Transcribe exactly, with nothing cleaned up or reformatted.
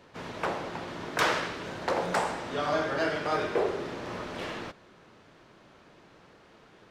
Y'all ever have anybody